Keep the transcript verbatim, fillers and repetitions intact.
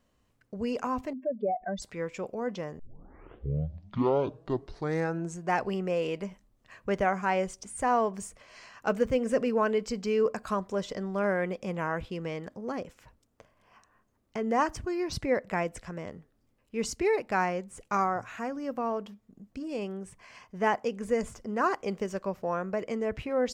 We often forget our spiritual origins, the plans that we made with our highest selves of the things that we wanted to do, accomplish, and learn in our human life. And that's where your spirit guides come in. Your spirit guides are highly evolved beings that exist not in physical form, but in their pure